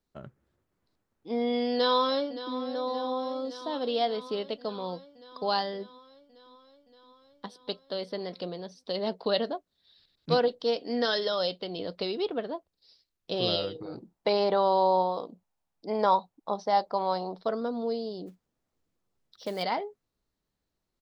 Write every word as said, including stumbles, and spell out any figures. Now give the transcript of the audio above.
Ah, No, no sabría decirte como cuál aspecto es en el que menos estoy de acuerdo, porque no lo he tenido que vivir, ¿verdad? Eh, claro, claro. pero no, o sea, como en forma muy general,